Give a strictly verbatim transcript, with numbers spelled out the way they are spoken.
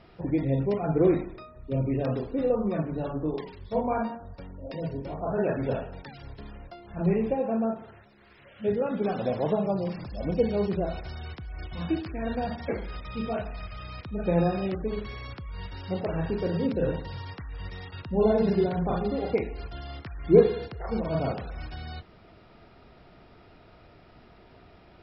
bikin handphone Android yang bisa untuk film, yang bisa untuk soman, yang untuk apa saja bisa. Amerika sama Netherlands bilang ada kosong kamu, nggak mungkin kamu bisa. Tapi karena sifat negaranya itu memperhatikan user, mulai sembilan puluh empat itu oke, okay. Yuk, kamu nggak masalah.